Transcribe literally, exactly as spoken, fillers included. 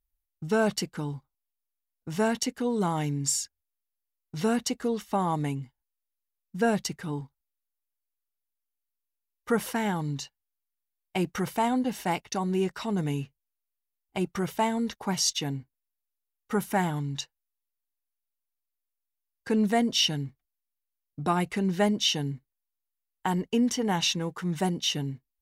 Vertical. Vertical lines. Vertical farming. Vertical. Profound. A profound effect on the economy. A profound question. Profound. Convention. By convention. An international convention.